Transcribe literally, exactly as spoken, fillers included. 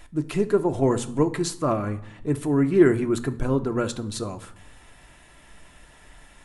The kick of a horse broke his thigh, and for a year he was compelled to rest himself.